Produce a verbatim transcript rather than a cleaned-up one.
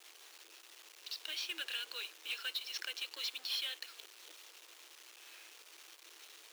Спасибо, дорогой. Я хочу дискотеку восьмидесятых.